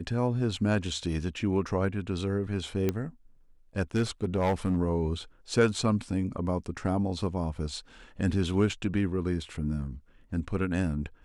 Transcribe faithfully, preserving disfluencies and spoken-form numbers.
Tell his majesty that you will try to deserve his favor." At this Godolphin rose, said something about the trammels of office, and his wish to be released from them, and put an end